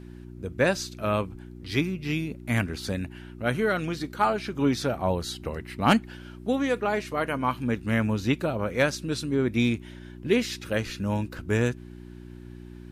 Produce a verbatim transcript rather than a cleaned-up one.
The Best of Gigi Anderson, war hier an musikalische Grüße aus Deutschland, wo wir gleich weitermachen mit mehr Musik, aber erst müssen wir die Lichtrechnung be